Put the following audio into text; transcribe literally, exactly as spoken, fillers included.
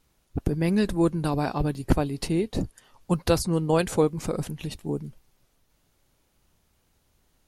Bemängelt wurden dabei aber die Qualität und dass nur neun Folgen veröffentlicht wurden.